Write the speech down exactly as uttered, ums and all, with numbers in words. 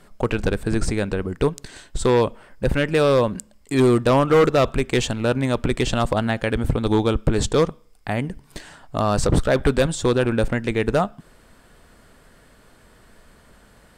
ಕೊಟ್ಟಿರ್ತಾರೆ ಫಿಸಿಕ್ಸಿಗೆ ಅಂತ ಹೇಳ್ಬಿಟ್ಟು. So definitely you download the application, learning application of an academy from the Google play store and subscribe to them so that you definitely get the